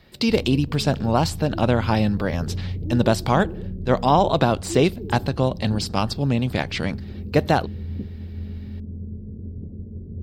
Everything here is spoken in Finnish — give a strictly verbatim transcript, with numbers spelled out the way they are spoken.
fifty to eighty percent less than other high-end brands. And the best part? They're all about safe, ethical, and responsible manufacturing. Get that